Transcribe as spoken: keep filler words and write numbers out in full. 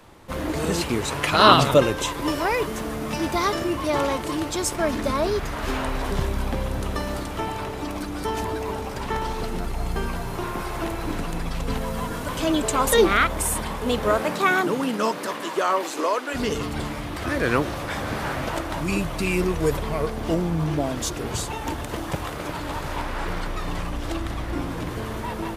This here's a Calvin's ah. village. You heard? My dad prepared like you just for a day. Can you toss an axe? Me brother can. No, we knocked up the Jarl's laundry maid. I don't know. We deal with our own monsters.